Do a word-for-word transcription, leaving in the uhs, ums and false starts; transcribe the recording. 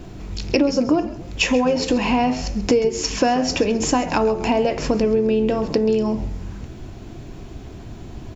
It was a good choice to have this first to incite our palate for the remainder of the meal.